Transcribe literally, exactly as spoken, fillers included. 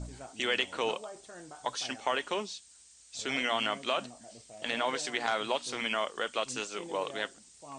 theoretical oxygen particles swimming around our blood. And then obviously we have lots of them in our red blood cells as well. We have